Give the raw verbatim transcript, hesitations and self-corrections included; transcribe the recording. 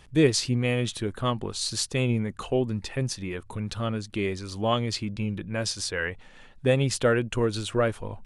This he managed to accomplish, sustaining the cold intensity of Quintana's gaze as long as he deemed it necessary. Then he started towards his rifle.